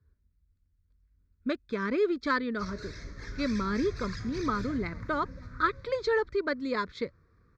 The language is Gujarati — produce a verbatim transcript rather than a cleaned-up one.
મેં ક્યારેય વિચાર્યું નહોતું કે મારી કંપની મારું લેપટોપ આટલી ઝડપથી બદલી આપશે.